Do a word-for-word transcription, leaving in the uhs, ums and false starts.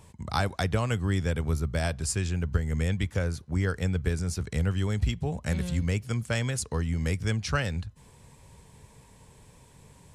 I, I don't agree that it was a bad decision to bring him in because we are in the business of interviewing people. And mm. if you make them famous or you make them trend,